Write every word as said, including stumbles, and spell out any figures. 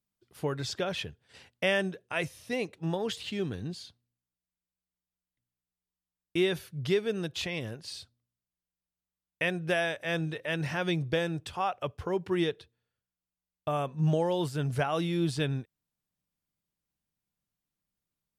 for discussion. And I think most humans, if given the chance and uh, and and having been taught appropriate uh, morals and values and